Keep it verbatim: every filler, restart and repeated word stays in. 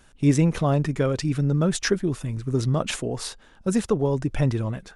He is inclined to go at even the most trivial things with as much force as if the world depended on it.